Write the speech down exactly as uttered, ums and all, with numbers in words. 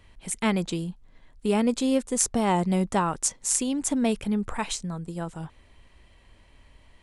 His energy, the energy of despair, no doubt, seemed to make an impression on the other.